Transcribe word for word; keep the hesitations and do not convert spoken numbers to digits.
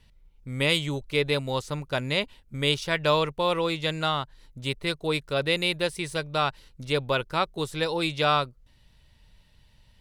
में यूके दे मौसम कन्नै म्हेशा डौर-भौर होई जन्नां, जित्थै कोई कदें नेईं दस्सी सकदा जे बरखा कुसलै होई जाह्‌ग।